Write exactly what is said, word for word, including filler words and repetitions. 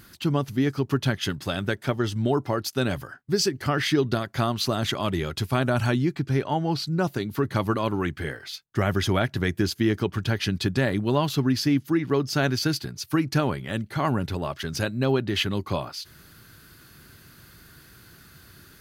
month vehicle protection plan that covers more parts than ever. Visit carshield.com slash audio to find out how you could pay almost nothing for covered auto repairs. Drivers who activate this vehicle protection today will also receive free roadside assistance, free towing, and car rental options at no additional cost.